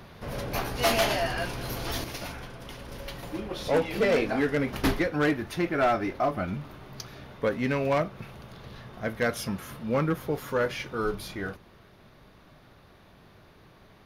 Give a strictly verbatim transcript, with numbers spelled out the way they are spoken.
And we will see okay, you we're gonna we're getting ready to take it out of the oven, but you know what? I've got some wonderful fresh herbs here.